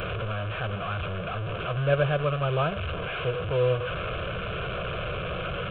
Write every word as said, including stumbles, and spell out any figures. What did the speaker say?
when I have an iPhone. I've, I've never had one in my life. For, for